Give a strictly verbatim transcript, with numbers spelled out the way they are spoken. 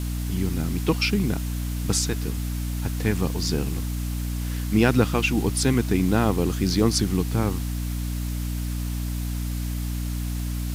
עליונה, מתוך שינה, בסתר, הטבע עוזר לו. מיד לאחר שהוא עוצם את עיניו על חזיון סבלותיו,